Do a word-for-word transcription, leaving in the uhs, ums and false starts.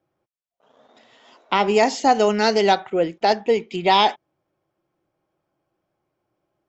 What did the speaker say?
Aviat s'adona de la crueltat del tirà i decide matar-lo.